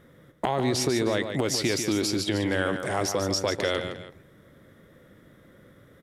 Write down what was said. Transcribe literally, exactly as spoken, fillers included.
obviously, like what C S Lewis is doing there, Aslan's like a